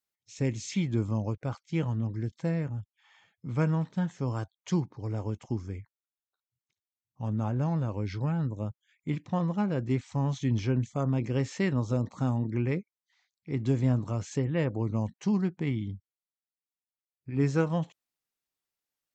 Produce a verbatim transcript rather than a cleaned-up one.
Celle-ci devant repartir en Angleterre, Valentin fera tout pour la retrouver. En allant la rejoindre, il prendra la défense d'une jeune femme agressée dans un train anglais et deviendra célèbre dans tout le pays. Les aventures